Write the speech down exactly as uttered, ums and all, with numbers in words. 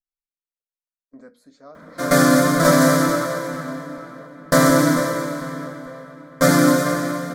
In der psychiatrischen